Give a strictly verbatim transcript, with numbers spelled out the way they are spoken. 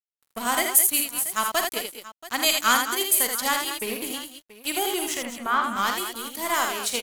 ભારત સ્થિત સ્થાપત્ય અને આંતરિક સજ્જાની પેઢી ઇવોલ્યુશન્સમાં માલિકી ધરાવે છે.